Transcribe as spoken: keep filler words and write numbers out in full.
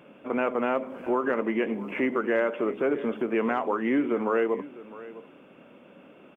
And up and up, we're going to be getting cheaper gas for the citizens because the amount we're using, we're able to